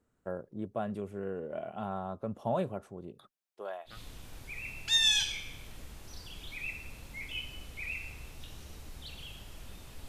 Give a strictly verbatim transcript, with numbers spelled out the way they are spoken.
一般就是啊、跟朋友一块儿出去。对。